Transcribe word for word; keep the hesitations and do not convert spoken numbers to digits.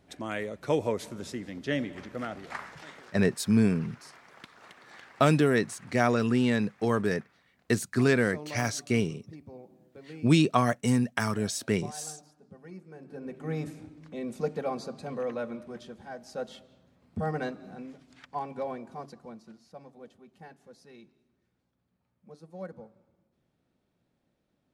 It's my uh, co-host for this evening. Jamie, would you come out here? And its moons. Under its Galilean orbit, its glitter cascade. We are in outer space. The bereavement and the grief inflicted on September eleventh, which have had such permanent and ongoing consequences, some of which we can't foresee, was avoidable.